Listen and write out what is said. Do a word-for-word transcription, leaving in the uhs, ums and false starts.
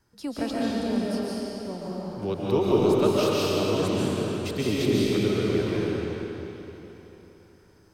Какие упражнения делаете дома? Вот дома достаточно четыре-четыре.